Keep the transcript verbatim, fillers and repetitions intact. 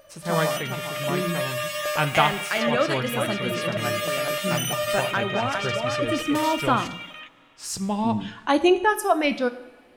That's how I think this is my challenge. And that's and I know that this is something intellectually, but I want Christmas it's a small song. Small. I think that's what made George